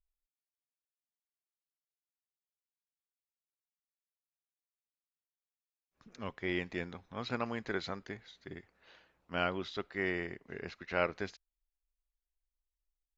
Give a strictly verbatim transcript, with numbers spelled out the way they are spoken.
Ok, entiendo. No, suena muy interesante. Este, me da gusto que eh, escucharte.